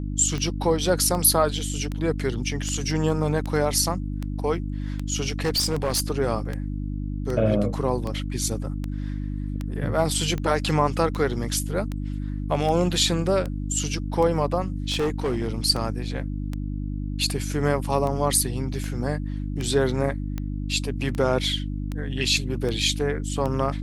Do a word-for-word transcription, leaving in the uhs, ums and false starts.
Sucuk koyacaksam sadece sucuklu yapıyorum. Çünkü sucuğun yanına ne koyarsan koy, sucuk hepsini bastırıyor abi. Böyle bir, bir Ee, kural var pizzada. Ya ben sucuk belki mantar koyarım ekstra. Ama onun dışında sucuk koymadan şey koyuyorum sadece. İşte füme falan varsa hindi füme. Üzerine işte biber, yeşil biber işte. Sonra